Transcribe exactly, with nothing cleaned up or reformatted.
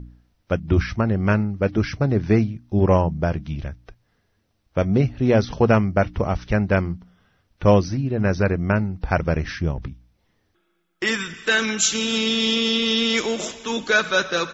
و دشمن من و دشمن وی او را برگیرد. و مهری از خودم بر تو افکندم تا زیر نظر من پرورش یابی. اذ تمشی اختك فتقول